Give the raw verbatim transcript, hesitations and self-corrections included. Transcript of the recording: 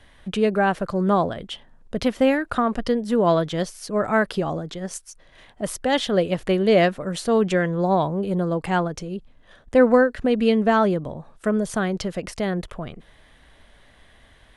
geographical knowledge, but if they are competent zoologists or archaeologists, especially if they live or sojourn long in a locality, their work may be invaluable from the scientific standpoint.